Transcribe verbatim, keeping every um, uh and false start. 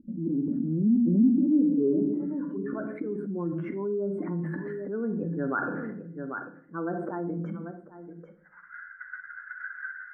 Breathe in energy, what feels more joyous and fulfilling in your life. In your life. Now let's dive into. Now let's dive into.